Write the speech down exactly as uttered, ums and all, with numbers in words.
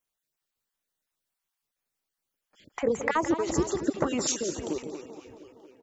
Рассказывайте тупые шутки.